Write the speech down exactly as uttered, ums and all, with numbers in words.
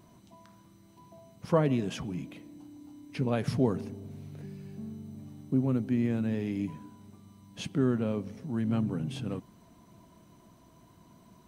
Friday this week, July fourth, we want to be in a spirit of remembrance and of